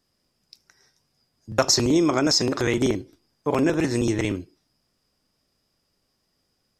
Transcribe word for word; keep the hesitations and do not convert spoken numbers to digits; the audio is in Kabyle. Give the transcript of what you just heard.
Ddeqs n yimeɣnasen iqbayliyen uɣen abrid n yidrimen.